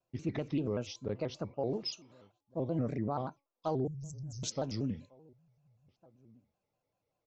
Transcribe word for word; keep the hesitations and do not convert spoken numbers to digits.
significatives d'aquesta pols poden arribar a l'Estats Units.